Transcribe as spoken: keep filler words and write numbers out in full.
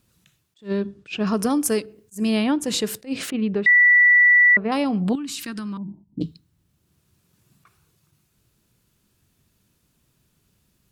Czy przechodzące, zmieniające się w tej chwili doświadczenia sprawiają ból świadomości?